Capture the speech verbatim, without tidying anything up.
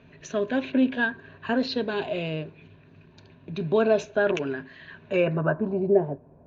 South Africa har sheba eh di borders tsa rona eh mabapi le dinaga